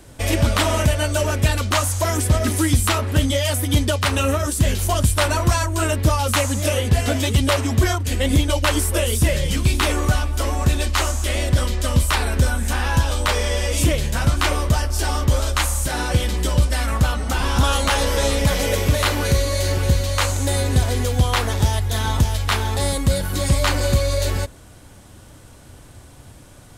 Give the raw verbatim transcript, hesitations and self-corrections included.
Keep it going and I know I gotta bust first. You freeze up and your ass end up in the hearse. Fuck stun, I ride rental cars every day. A nigga know you whip and he know where you stay. You can get robbed, thrown in the trunk and dumped on side of the highway. I don't know about y'all, but this is how it goes down around my way. My life ain't nothing to play with, ain't nothing you wanna act out. And if you hate it,